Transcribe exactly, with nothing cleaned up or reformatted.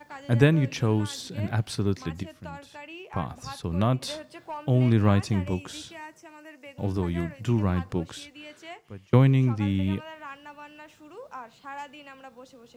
And then you chose an absolutely different path. So not only writing books, although you do write books, but joining the